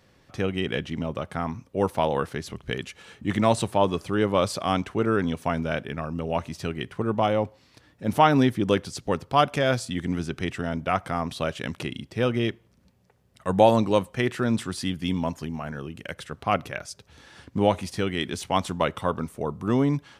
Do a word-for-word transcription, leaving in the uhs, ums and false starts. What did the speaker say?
tailgate at gmail dot com, or follow our Facebook page. You can also follow the three of us on Twitter, and you'll find that in our Milwaukee's Tailgate Twitter bio. And finally, if you'd like to support the podcast, you can visit patreon dot com slash M K E tailgate. Our Ball and Glove patrons receive the monthly Minor League Extra podcast. Milwaukee's Tailgate is sponsored by Carbon four Brewing.